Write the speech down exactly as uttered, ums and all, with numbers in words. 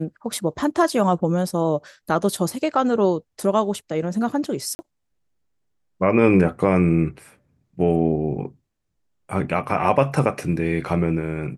혹시 뭐 판타지 영화 보면서 나도 저 세계관으로 들어가고 싶다 이런 생각한 적 있어? 나는 약간 뭐 아, 약간 아바타 같은데 가면은